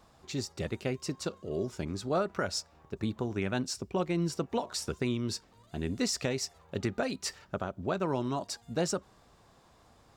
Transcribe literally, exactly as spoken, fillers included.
which is dedicated to all things WordPress, the people, the events, the plugins, the blocks, the themes, and in this case, a debate about whether or not there's a